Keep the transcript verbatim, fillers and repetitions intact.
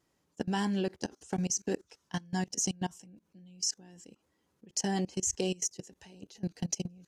The man looked up from his book, and noticing nothing newsworthy, returned his gaze to the page and continued.